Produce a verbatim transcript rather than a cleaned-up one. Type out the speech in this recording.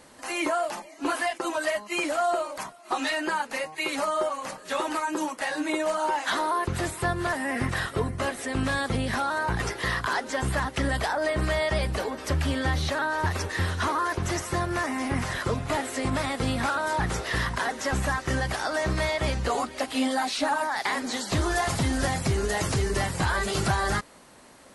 मजे तुम लेती हो, हमें ना देती हो, जो मांगू tell me why. Hot summer ऊपर से मैं भी हॉट, आजा साथ लगा ले मेरे दो टकीला शॉट। हॉट समर ऊपर से मैं भी हॉट, आजा साथ लगा ले मेरे दो tequila shot. And just do that, do that, do that, do that, पानी वाला